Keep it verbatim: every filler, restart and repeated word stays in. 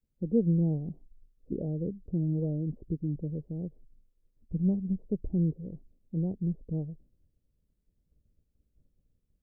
I did know, she added, turning away and speaking to herself, but not Mister Pendrell, and not Miss Garth.